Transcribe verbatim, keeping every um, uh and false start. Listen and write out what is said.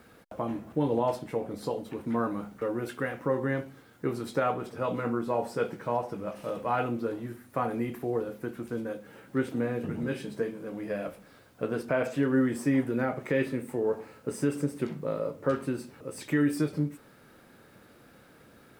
I'm one of the loss control consultants with MERMA, our risk grant program. It was established to help members offset the cost of, of items that you find a need for that fits within that risk management mission statement that we have. Uh, this past year, we received an application for assistance to uh, purchase a security system.